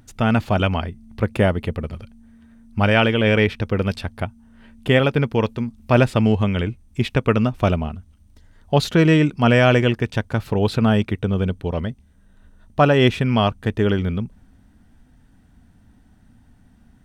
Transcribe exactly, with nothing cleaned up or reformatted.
സംസ്ഥാന ഫലമായി പ്രഖ്യാപിക്കപ്പെടുന്നത്. മലയാളികൾ ഏറെ ഇഷ്ടപ്പെടുന്ന ചക്ക കേരളത്തിന് പുറത്തും പല സമൂഹങ്ങളിൽ ഇഷ്ടപ്പെടുന്ന ഫലമാണ്. ഓസ്ട്രേലിയയിൽ മലയാളികൾക്ക് ചക്ക ഫ്രോസണായി കിട്ടുന്നതിന് പുറമെ പല ഏഷ്യൻ മാർക്കറ്റുകളിൽ നിന്നും